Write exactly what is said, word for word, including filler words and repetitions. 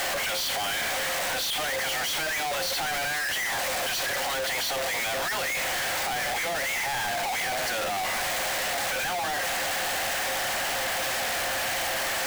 just fine. This is funny because we're spending all this time and energy just implementing something that really I, we already had, and we have to, um, but now we're